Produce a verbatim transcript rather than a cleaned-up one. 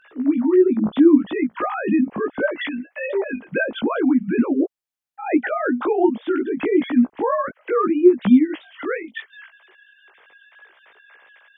We really do take pride in perfection, and that's why we've been awarded I C A R Gold certification for our thirtieth year straight.